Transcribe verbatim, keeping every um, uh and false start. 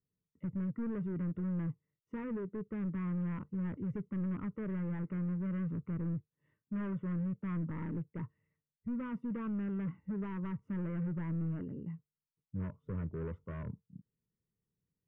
että meidän kylläisyyden tunne säilyy pitempään ja, ja, ja sitten meidän aterian jälkeinen verensokerin nousu on hitaampaa. Eli hyvää sydämelle, hyvää vatsalle ja hyvää mielelle. No, sehän kuulostaa